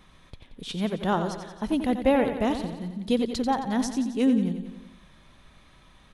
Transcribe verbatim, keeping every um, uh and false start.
If she never does, I think I'd bear it better than give it to that nasty Union.